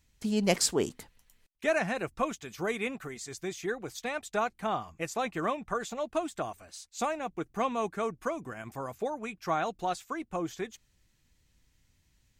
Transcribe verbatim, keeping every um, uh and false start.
See you next week. Get ahead of postage rate increases this year with Stamps dot com. It's like your own personal post office. Sign up with promo code PROGRAM for a four-week trial plus free postage.